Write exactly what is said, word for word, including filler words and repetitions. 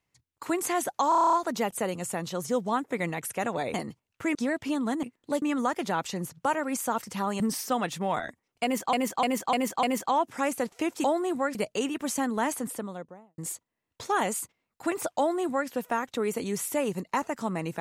Quince has all the jet-setting essentials you'll want for your next getaway. And premium European linen, like premium luggage options, buttery soft Italian, and so much more. And is and is and is and is and is all priced at fifty. Only works to eighty percent less than similar brands. Plus, Quince only works with factories that use safe and ethical manufacturing.